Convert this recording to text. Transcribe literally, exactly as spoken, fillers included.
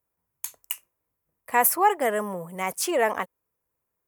Kasuwar garinmu na ci ran Alhamis.